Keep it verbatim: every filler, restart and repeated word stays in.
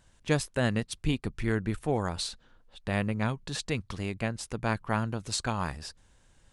Just then its peak appeared before us, standing out distinctly against the background of the skies.